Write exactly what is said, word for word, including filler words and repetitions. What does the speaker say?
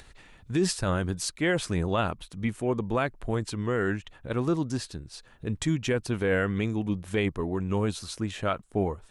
This time had scarcely elapsed before the black points emerged at a little distance, and two jets of air mingled with vapor were noiselessly shot forth.